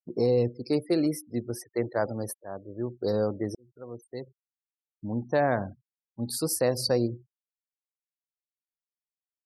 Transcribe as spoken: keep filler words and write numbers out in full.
É, fiquei feliz de você ter entrado no mestrado, viu? É, eu desejo para você muita, muito sucesso aí.